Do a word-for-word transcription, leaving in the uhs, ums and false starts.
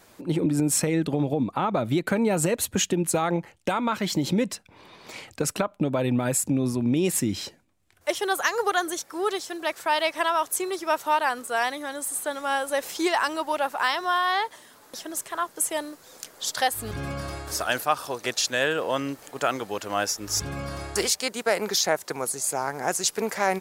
nicht um diesen Sale drumherum. Aber wir können ja selbstbestimmt sagen, da mache ich nicht mit. Das klappt nur bei den meisten nur so mäßig. Ich finde das Angebot an sich gut. Ich finde Black Friday kann aber auch ziemlich überfordernd sein. Ich meine, es ist dann immer sehr viel Angebot auf einmal. Ich finde, es kann auch ein bisschen stressen. Es ist einfach, geht schnell und gute Angebote meistens. Also ich gehe lieber in Geschäfte, muss ich sagen. Also ich bin kein